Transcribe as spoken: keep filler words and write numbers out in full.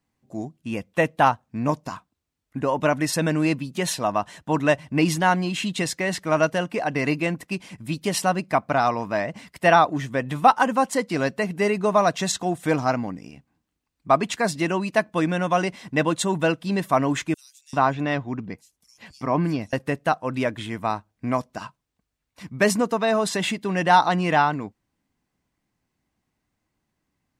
je teta Nota. Doopravdy se jmenuje Vítězslava, podle nejznámější české skladatelky a dirigentky Vítězslavy Kaprálové, která už ve dvaceti dvou letech dirigovala Českou filharmonii. Babička s dědou ji tak pojmenovali, neboť jsou velkými fanoušky vážné hudby. Pro mě je teta odjakživa nota. Bez notového sešitu nedá ani ránu.